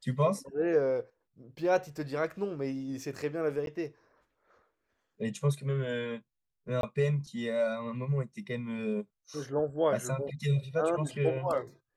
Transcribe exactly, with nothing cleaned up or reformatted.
Tu penses? Et, euh, Pirate, il te dira que non, mais il sait très bien la vérité. Et tu penses que même euh, un P M qui à un moment était quand même euh, Je l'envoie, je assez l'envoie. impliqué dans FIFA, tu Ah, penses mais je que. l'envoie.